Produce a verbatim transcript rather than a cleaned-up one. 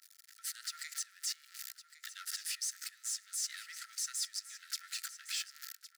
network activity enough to a few seconds. You will see every process using a network connection.